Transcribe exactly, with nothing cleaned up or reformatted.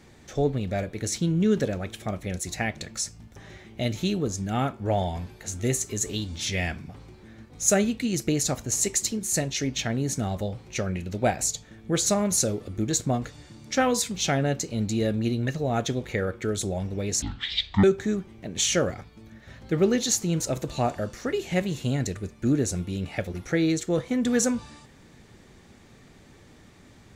told me about it because he knew that I liked Final Fantasy Tactics. And he was not wrong, because this is a gem. Saiyuki is based off the sixteenth century Chinese novel Journey to the West, where Sanso, a Buddhist monk, travels from China to India, meeting mythological characters along the way such as Goku and Ashura. The religious themes of the plot are pretty heavy-handed, with Buddhism being heavily praised, while Hinduism